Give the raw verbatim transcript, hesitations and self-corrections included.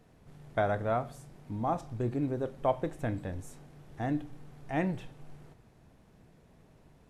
Paragraphs must begin with a topic sentence and end